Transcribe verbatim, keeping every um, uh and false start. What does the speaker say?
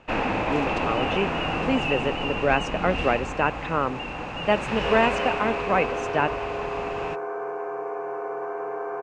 Rheumatology, please visit Nebraska Arthritis dot com. That's Nebraska Arthritis dot com.